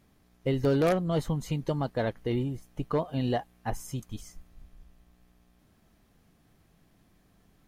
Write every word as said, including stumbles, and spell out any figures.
El dolor no es un síntoma característico en la ascitis.